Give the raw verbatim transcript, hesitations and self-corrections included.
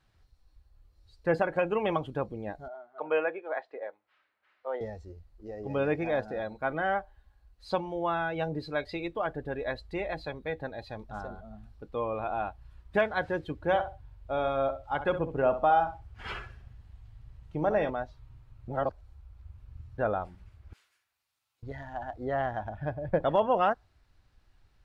Dasar gandrung memang sudah punya. Kembali lagi ke S D M. Oh iya sih. Iya, iya, Kembali iya. lagi ke S D M karena semua yang diseleksi itu ada dari S D, S M P dan S M A. S M A. Betul, ha. Dan ada juga uh, ada beberapa gimana ya, Mas? Ngarep dalam. Ya, ya. Gak apa-apa kan?